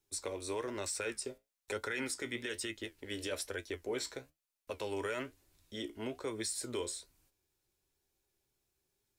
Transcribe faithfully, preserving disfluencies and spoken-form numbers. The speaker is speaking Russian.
Пуска обзора на сайте Кокрейновской библиотеки, введя в строке поиска Аталурен и Муковисцидоз.